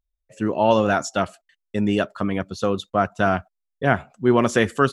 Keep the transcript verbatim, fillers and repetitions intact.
through all of that stuff in the upcoming episodes. But uh, yeah, we want to say first